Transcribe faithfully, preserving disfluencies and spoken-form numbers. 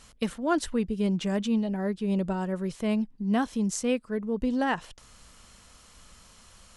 If once we begin judging and arguing about everything, nothing sacred will be left.